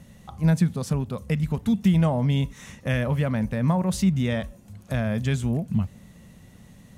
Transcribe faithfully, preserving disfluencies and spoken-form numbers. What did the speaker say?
Innanzitutto saluto e dico tutti i nomi, eh, ovviamente. Mauro Sidi è eh, Gesù. Ma